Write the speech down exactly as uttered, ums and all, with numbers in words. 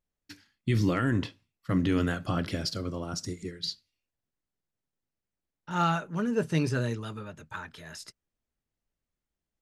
you've learned from doing that podcast over the last eight years? Uh, one of the things that I love about the podcast